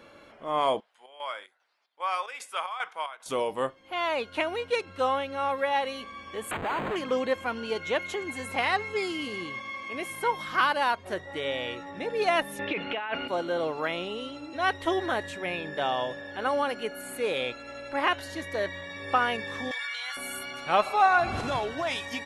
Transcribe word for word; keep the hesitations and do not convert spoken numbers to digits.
Oh boy. Well, at least the hard part's over. Hey, can we get going already? The stuff we looted from the Egyptians is heavy. And it's so hot out today. Maybe ask your God for a little rain. Not too much rain, though. I don't want to get sick. Perhaps just a fine, cool mist. Have fun! No, wait, you